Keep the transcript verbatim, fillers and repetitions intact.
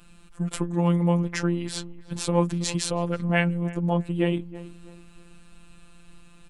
Fruits were growing among the trees, and some of these he saw that the man who the monkey ate.